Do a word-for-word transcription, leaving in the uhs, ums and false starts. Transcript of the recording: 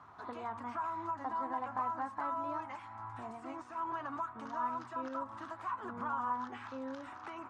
चलिए आपने सबसे पहले फाइव बाय फाइव लिया, वन टू वन टू